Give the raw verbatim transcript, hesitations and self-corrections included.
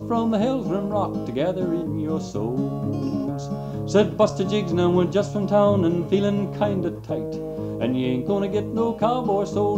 from the hills run rock together in your souls. Said Buster Jiggs, now we're just from town and feeling kinda tight, and you ain't gonna get no cowboy soul.